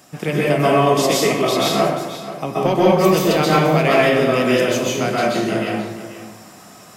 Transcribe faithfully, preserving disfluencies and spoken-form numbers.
trenta-nou del segle passat, el poble els deixava un parell de banderes de soldats italians.